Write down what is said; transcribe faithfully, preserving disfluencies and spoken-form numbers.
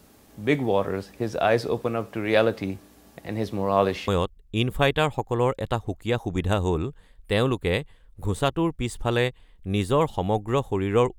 Big waters, his eyes open up to reality and his morale is shaken. ইনফাইটাৰসকলৰ এটা সুকীয়া সুবিধা হ'ল তেওঁলোকে ঘোঁচাটোৰ পিছফালে নিজৰ সমগ্ৰ শৰীৰৰ